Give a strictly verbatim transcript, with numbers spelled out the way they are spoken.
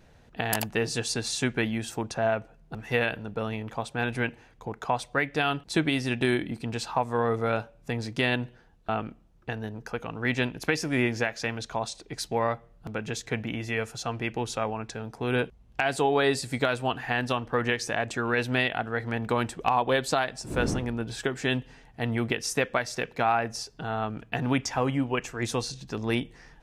And there's just a super useful tab um, here in the billing and cost management called cost breakdown. Super easy to do. You can just hover over things again um, and then click on region. It's basically the exact same as Cost Explorer, but just could be easier for some people, so I wanted to include it. As always, if you guys want hands-on projects to add to your resume, I'd recommend going to our website. It's the first link in the description, and you'll get step-by-step guides. Um, and we tell you which resources to delete